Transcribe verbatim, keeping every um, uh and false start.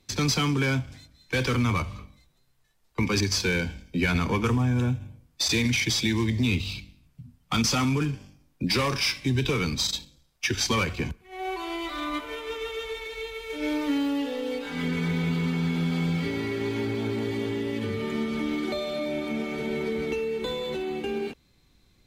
ансамбля Петер Новак. Композиция Яна Обермайера «Семь счастливых дней». Ансамбль Джордж и Бетовенс, Чехословакия.